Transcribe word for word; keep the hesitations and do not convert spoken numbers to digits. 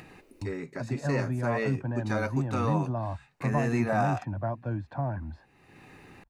Que casi sea, ¿sabe? Escuchaba justo querer ir a